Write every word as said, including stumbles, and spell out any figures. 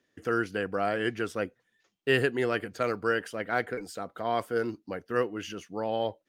Thursday, Bri. It just like, it hit me like a ton of bricks. Like I couldn't stop coughing. My throat was just raw.